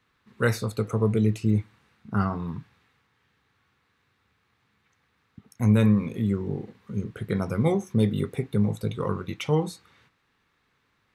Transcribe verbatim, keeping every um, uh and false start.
rest of the probability, um, and then you, you pick another move. Maybe you pick the move that you already chose.